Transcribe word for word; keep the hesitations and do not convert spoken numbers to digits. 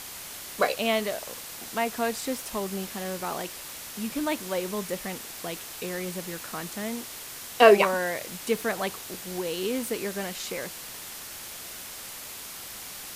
Right. And my coach just told me kind of about, like, you can, like, label different, like, areas of your content. Oh, yeah. Or different, like, ways that you're going to share.